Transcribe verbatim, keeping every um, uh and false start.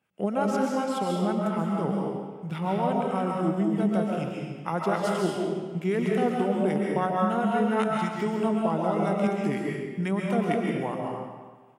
ᱚᱱᱟ ᱥᱮᱨᱢᱟ ᱥᱚᱞᱢᱚᱱ ᱠᱷᱟᱱ ᱫᱚ ᱫᱷᱟᱣᱟᱱ ᱟᱨ ᱜᱳᱵᱤᱱᱫᱟ ᱛᱟᱹᱠᱤᱱ ᱟᱡᱟᱜ ᱥᱳ ᱜᱮᱞᱴᱟ ᱫᱚᱢ ᱨᱮ ᱯᱟᱴᱱᱟᱨ ᱨᱮᱱᱟᱜ ᱡᱤᱛᱟᱹᱣᱱᱟ ᱯᱟᱞᱟᱣ ᱞᱟᱹᱜᱤᱫ ᱛᱮ ᱱᱮᱣᱛᱟ ᱞᱮᱫ ᱠᱚᱣᱟ।